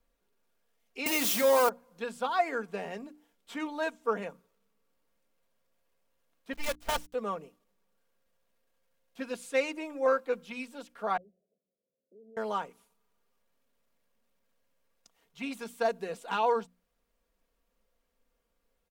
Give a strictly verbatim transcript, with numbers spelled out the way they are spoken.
It is your desire then to live for Him, to be a testimony to the saving work of Jesus Christ in your life. Jesus said this, ours